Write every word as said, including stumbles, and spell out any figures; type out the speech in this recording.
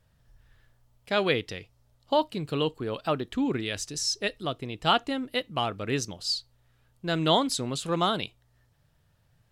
Cavete, hoc in colloquio audituri estis et latinitatem et barbarismos. Nem non sumus Romani.